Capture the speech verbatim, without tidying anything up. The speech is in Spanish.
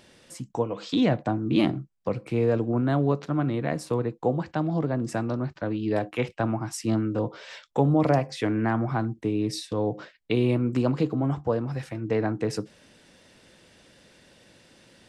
psicología también, porque de alguna u otra manera es sobre cómo estamos organizando nuestra vida, qué estamos haciendo, cómo reaccionamos ante eso, eh, digamos que cómo nos podemos defender ante eso.